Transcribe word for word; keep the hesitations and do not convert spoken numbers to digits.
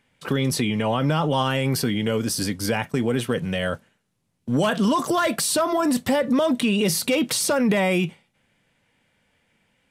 screen, so you know I'm not lying, so you know this is exactly what is written there. What looked like someone's pet monkey escaped Sunday